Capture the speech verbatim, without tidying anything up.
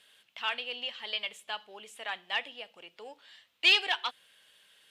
ಠಾಣೆಯಲ್ಲಿ ಹಲ್ಲೆ ನಡೆಸಿದ ಪೊಲೀಸರ ನಡೆಯ ಕುರಿತು ತೀವ್ರ